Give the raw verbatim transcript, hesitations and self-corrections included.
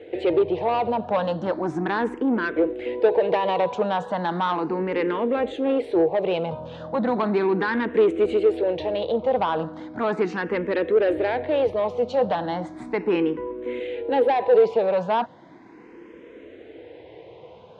Će biti hladna, ponegdje uz mraz i maglu. Tokom dana računa se na malo do umjereno oblačno i suho vrijeme. U drugom dijelu dana pristići će sunčani intervali. Prosječna temperatura zraka iznosit će jedanaest stepeni. Na zapadu i severozapadu